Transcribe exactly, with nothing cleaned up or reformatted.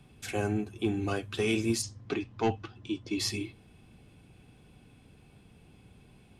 friend in my playlist Britpop et cetera.